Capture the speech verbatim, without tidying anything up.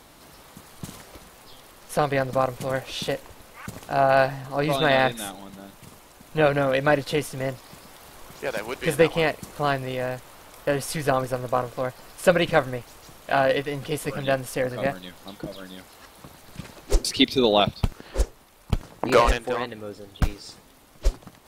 Zombie on the bottom floor. Shit. Uh, I'll use my axe. That one, no, no, it might have chased him in. Yeah, that would be. Because they can't one. climb the. Uh, there's two zombies on the bottom floor. Somebody cover me. Uh, if, in case they come down the stairs. I'm okay. Covering you. I'm covering you. Just keep to the left. I'm yeah, going in. Four enemies and jeez.